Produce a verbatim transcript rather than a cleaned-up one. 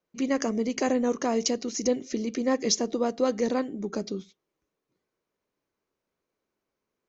Filipinak amerikarren aurka altxatu ziren Filipinak Estatu Batuak gerran bukatuz.